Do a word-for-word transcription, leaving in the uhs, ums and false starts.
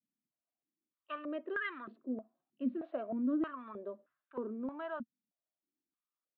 El metro de Moscú es el segundo del mundo por número